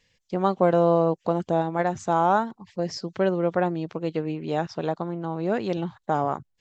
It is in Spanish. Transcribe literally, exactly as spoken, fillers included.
Yo me acuerdo cuando estaba embarazada, fue súper duro para mí porque yo vivía sola con mi novio y él no estaba.